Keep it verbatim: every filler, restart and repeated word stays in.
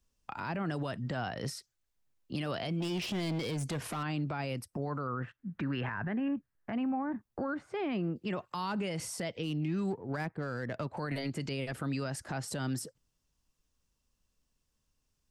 I don't know what does. You know, a nation is defined by its borders. Do we have any anymore? We're seeing, you know, August set a new record according to data from U S Customs.